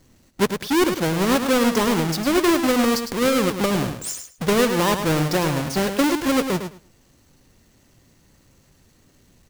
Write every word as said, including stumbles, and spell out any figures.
With beautiful lab-grown diamonds worthy of your most brilliant moments. Their lab-grown diamonds are independently